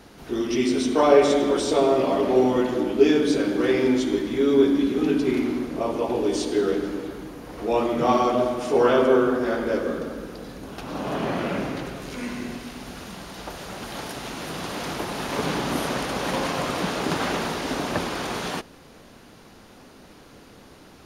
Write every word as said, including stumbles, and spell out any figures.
Through Jesus Christ, your Son, our Lord, who lives and reigns with you in the unity of the Holy Spirit, one God, forever and ever. Amen.